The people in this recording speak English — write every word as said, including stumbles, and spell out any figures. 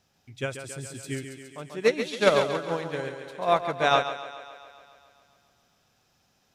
Justice Institute. On today's show, we're going to talk about